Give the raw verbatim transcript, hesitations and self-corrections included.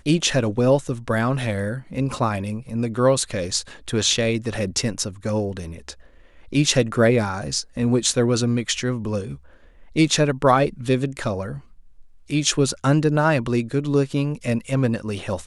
Each had a wealth of brown hair, inclining, in the girl's case, to a shade that had tints of gold in it. Each had gray eyes, in which there was a mixture of blue. Each had a bright, vivid color. Each was undeniably good-looking and eminently healthy.